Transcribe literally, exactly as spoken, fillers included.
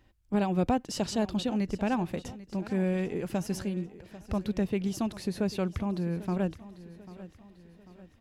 Voilà, on ne va pas chercher à trancher, on n'était pas là en fait. Donc, euh, enfin, ce serait une pente tout à fait glissante, que ce soit sur le plan de... Enfin, voilà,